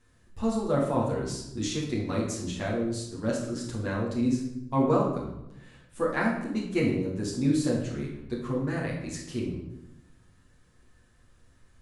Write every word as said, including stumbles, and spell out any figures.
Puzzled our fathers, the shifting lights and shadows, the restless tonalities are welcome, for at the beginning of this new century, the chromatic is king.